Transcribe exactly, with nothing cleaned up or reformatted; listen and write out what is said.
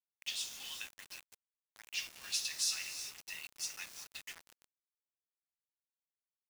just full of everything. I'm the most exciting things I want to try.